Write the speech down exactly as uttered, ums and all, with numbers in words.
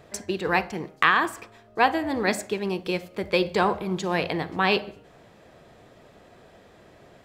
to be direct and ask, rather than risk giving a gift that they don't enjoy and that might